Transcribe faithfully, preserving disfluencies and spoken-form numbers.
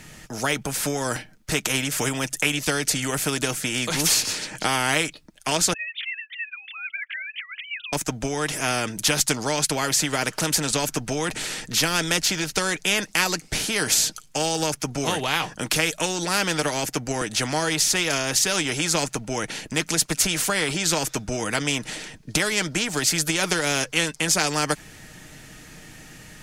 right before pick eighty-four. He went eighty-third to your Philadelphia Eagles. All right. Also off the board, um, Justin Ross, the wide receiver out of Clemson, is off the board. John Mechie the third and Alec Pierce, all off the board. Oh, wow. Okay, O linemen that are off the board. Jamari uh, Sellier, he's off the board. Nicholas Petit-Frere, he's off the board. I mean, Darian Beavers, he's the other uh, in, inside linebacker.